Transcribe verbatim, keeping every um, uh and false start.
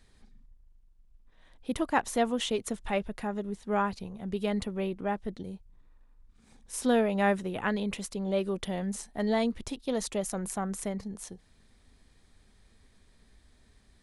He took up several sheets of paper covered with writing and began to read rapidly, slurring over the uninteresting legal terms and laying particular stress on some sentences.